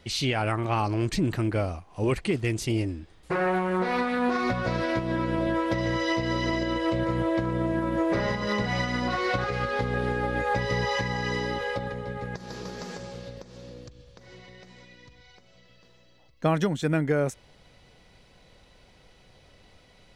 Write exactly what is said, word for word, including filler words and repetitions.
시야랑가 농친칸가 어떻게 된신 강종 신능가